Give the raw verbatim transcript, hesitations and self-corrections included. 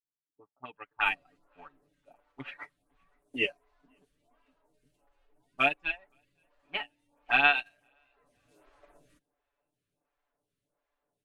with Cobra Kai like four years ago. Yeah. But, uh, yeah. Uh,